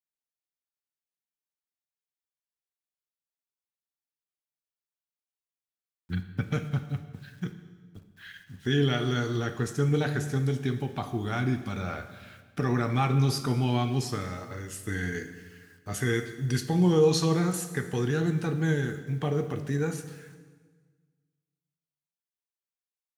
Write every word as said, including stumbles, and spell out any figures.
Sí, la, la- la cuestión de la gestión del tiempo para jugar y para programarnos cómo vamos a, a, este, hacer. Dispongo de dos horas que podría aventarme un par de partidas.